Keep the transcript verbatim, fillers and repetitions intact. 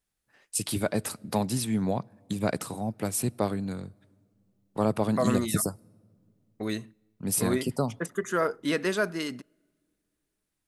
C'est qu'il va être, dans dix-huit mois, il va être remplacé par une, voilà, par une Par I A, une c'est I A. ça. Oui. Mais c'est Oui. inquiétant. Est-ce que tu as... Il y a déjà des,